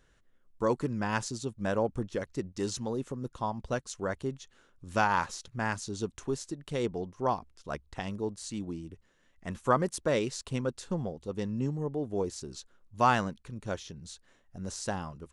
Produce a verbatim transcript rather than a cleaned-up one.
Broken masses of metal projected dismally from the complex wreckage. Vast masses of twisted cable dropped like tangled seaweed, and from its base came a tumult of innumerable voices, violent concussions, and the sound of